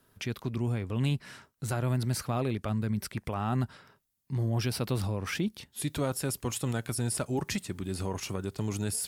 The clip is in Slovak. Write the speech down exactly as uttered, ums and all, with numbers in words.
začiatku druhej vlny. Zároveň sme schválili pandemický plán. Môže sa to zhoršiť? Situácia s počtom nakazenia sa určite bude zhoršovať. O tom už dnes